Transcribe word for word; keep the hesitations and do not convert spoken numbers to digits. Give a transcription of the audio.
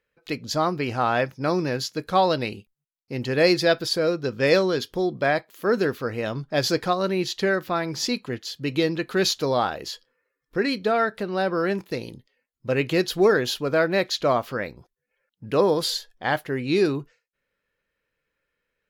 zombie hive known as the Colony. In today's episode, the veil is pulled back further for him as the colony's terrifying secrets begin to crystallize. Pretty dark and labyrinthine, but it gets worse with our next offering. Dos, after you.